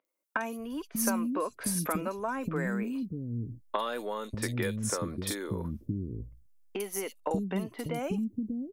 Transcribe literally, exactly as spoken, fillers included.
I need some books from the library. I want to get some too. Is it open today?